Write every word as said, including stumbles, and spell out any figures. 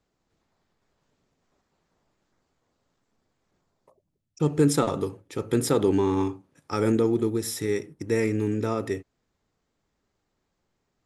Ci ho pensato, ci ho pensato, ma avendo avuto queste idee inondate,